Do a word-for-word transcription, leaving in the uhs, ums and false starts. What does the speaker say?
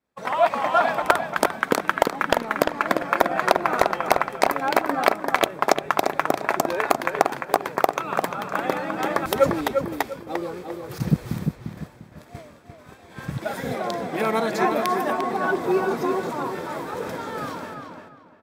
Mira,